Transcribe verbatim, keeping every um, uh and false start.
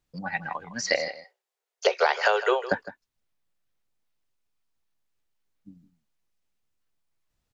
ngoài Hà Nội nó sẽ chặt lại hơn đúng không ta?